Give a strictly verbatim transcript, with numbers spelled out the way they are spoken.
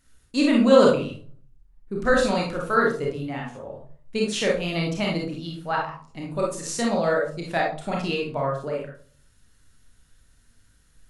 Even Willoughby, who personally prefers the D natural, thinks Chopin intended the E flat and quotes a similar effect twenty-eight bars later.